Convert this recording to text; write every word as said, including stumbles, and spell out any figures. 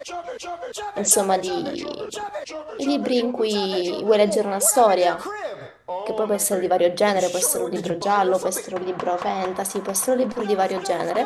insomma, di, i libri in cui vuoi leggere una storia, che poi può essere di vario genere, può essere un libro giallo, può essere un libro fantasy, può essere un libro di vario genere.